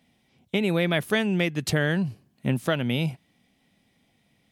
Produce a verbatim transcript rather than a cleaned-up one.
Anyway, my friend made the turn in front of me.